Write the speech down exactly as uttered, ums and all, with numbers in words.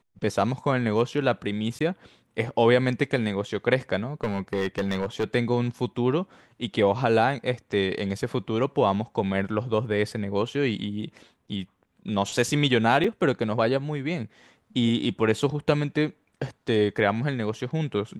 empezamos con el negocio, la primicia es obviamente que el negocio crezca, ¿no? Como que, que el negocio tenga un futuro y que ojalá este, en ese futuro podamos comer los dos de ese negocio y, y- y no sé si millonarios, pero que nos vaya muy bien. Y, y por eso justamente este, creamos el negocio juntos.